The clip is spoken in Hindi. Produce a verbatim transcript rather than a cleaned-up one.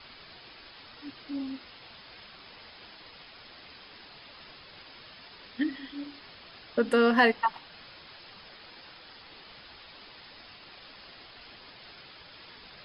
वो तो हर